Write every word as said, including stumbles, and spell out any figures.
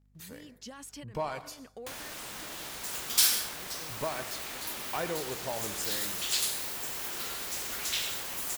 We just hit a but, in order. But I don't recall him saying